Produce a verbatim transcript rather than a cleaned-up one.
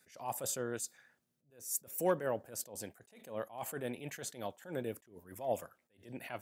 officers. This, the four-barrel pistols in particular offered an interesting alternative to a revolver. They didn't have